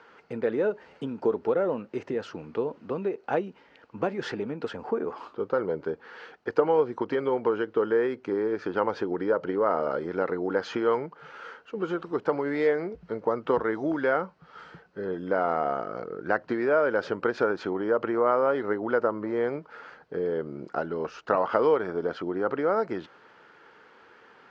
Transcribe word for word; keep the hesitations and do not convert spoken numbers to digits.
En realidad incorporaron este asunto donde hay varios elementos en juego. Totalmente. Estamos discutiendo un proyecto de ley que se llama seguridad privada y es la regulación. Es un proyecto que está muy bien en cuanto regula eh, la, la actividad de las empresas de seguridad privada y regula también eh, a los trabajadores de la seguridad privada que